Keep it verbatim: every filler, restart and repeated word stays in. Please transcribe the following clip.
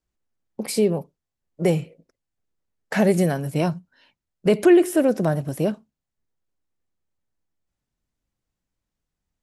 혹시 뭐, 네, 가리진 않으세요? 넷플릭스로도 많이 보세요?